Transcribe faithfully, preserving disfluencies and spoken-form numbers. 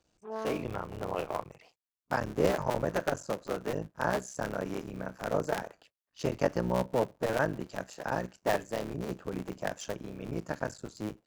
خیلی ممنونم آقای قامری. بنده حامد قصابزاده از صنایع ایمن فراز ارگ. شرکت ما با برند کفش ارگ در زمینه تولید کفش‌های ایمنی تخصصی